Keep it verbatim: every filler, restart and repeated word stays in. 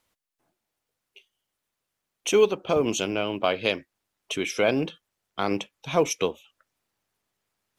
Two other poems are known by him: "To His Friend" and "The House Dove".